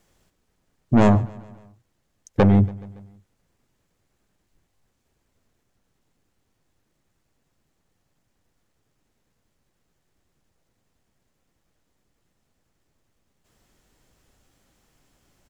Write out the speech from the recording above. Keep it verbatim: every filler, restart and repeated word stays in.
اه تمام.